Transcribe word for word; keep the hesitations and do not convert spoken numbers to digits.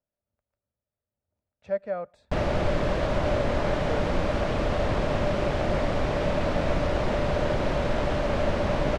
check out